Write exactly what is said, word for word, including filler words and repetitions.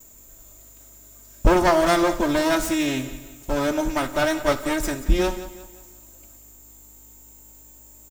Por favor, a los colegas, si podemos marcar en cualquier sentido.